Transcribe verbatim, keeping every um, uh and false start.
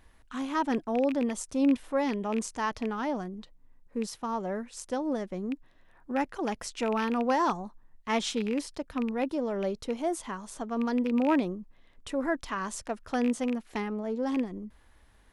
I have an old and esteemed friend on Staten Island, whose father, still living, recollects Joanna well, as she used to come regularly to his house of a Monday morning to her task of cleansing the family linen.